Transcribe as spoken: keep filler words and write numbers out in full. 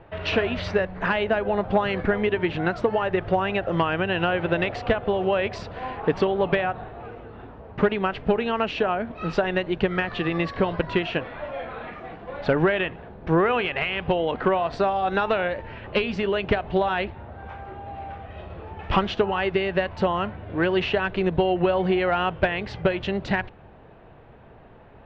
Chiefs that, hey, they want to play in Premier Division. That's the way they're playing at the moment, and over the next couple of weeks, it's all about pretty much putting on a show and saying that you can match it in this competition. So Redden, brilliant handball across. Oh, another easy link-up play. Punched away there that time. Really sharking the ball well here are Banks. Beechin tapped.